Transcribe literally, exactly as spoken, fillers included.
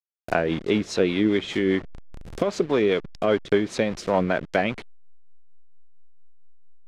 a E C U issue, possibly a O two sensor on that bank.